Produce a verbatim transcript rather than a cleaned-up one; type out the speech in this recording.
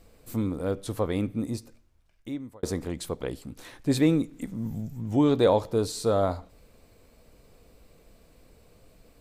zu verwenden, ist ebenfalls ein Kriegsverbrechen. Deswegen wurde auch das